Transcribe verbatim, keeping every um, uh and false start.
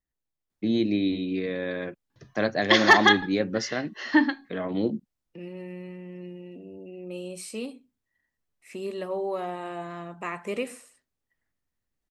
في لي ثلاث اغاني لعمرو دياب مثلا في العموم. مم، ماشي. في اللي هو بعترف.